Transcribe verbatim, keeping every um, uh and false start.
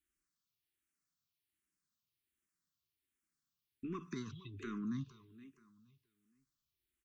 Uma peça, então, né?